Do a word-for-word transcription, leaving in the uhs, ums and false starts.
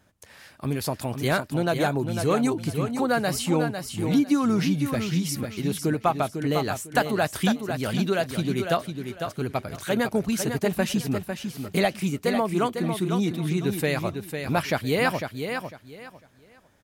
En mille neuf cent trente et un, non abbiamo bisogno, qui est une condamnation de l'idéologie du fascisme et de ce que le pape appelait la statulatrie, c'est-à-dire l'idolâtrie de l'État, parce que le pape avait très bien compris ce qu'était le fascisme. Et la crise est tellement violente que Mussolini est obligé de faire marche arrière.